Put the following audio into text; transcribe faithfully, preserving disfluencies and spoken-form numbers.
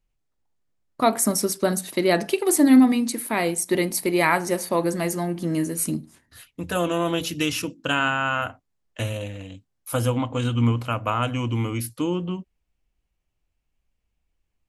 Qual que são os seus planos para feriado? O que que você normalmente faz durante os feriados e as folgas mais longuinhas, assim? Então, eu normalmente deixo para fazer alguma coisa do meu trabalho, do meu estudo,